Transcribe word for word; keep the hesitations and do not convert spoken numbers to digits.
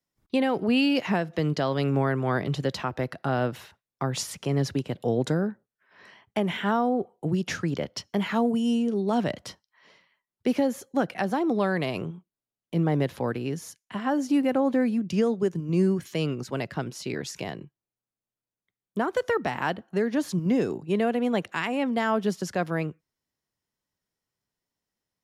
You know, we have been delving more and more into the topic of our skin as we get older and how we treat it and how we love it. Because look, as I'm learning in my mid forties, as you get older, you deal with new things when it comes to your skin. Not that they're bad, they're just new. You know what I mean? Like I am now just discovering